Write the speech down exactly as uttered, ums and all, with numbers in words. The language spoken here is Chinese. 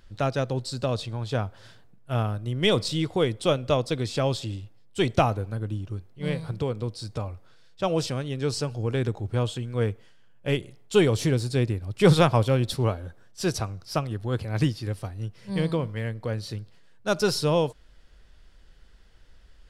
大家都知道的情况下，呃，你没有机会赚到这个消息最大的那个利润，因为很多人都知道了。嗯、像我喜欢研究生活类的股票，是因为，哎，最有趣的是这一点哦，就算好消息出来了，市场上也不会给他立即的反应，因为根本没人关心。嗯、那这时候，